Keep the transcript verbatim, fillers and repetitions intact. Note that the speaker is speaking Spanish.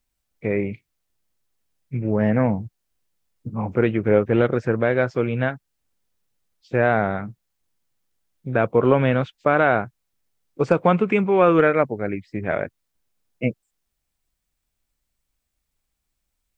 Ok, bueno, no, pero yo creo que la reserva de gasolina, o sea, da por lo menos para, o sea, ¿cuánto tiempo va a durar el apocalipsis? A ver. Eh,